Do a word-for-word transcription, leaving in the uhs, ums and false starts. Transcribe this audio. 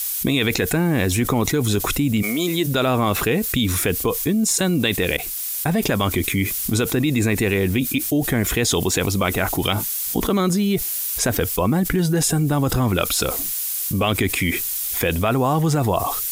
Mais avec le temps, à ce compte-là vous a coûté des milliers de dollars en frais, puis vous ne faites pas une scène d'intérêt. Avec la Banque Q, vous obtenez des intérêts élevés et aucun frais sur vos services bancaires courants. Autrement dit, ça fait pas mal plus de scènes dans votre enveloppe, ça. Banque Q, faites valoir vos avoirs.